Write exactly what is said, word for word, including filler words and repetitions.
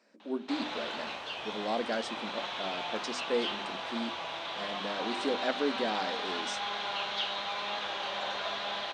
we're deep right now. We have a lot of guys who can uh, participate and compete, and uh, we feel every guy is